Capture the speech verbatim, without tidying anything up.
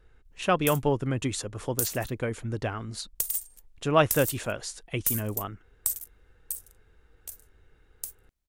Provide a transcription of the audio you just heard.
Shall be on board the Medusa before this letter go from the Downs. July thirty-first, eighteen oh one.